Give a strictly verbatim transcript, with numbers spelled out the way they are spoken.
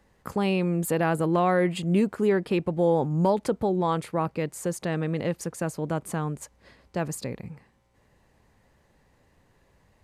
claims it has a large nuclear-capable multiple launch rocket system. I mean, if successful, that sounds devastating.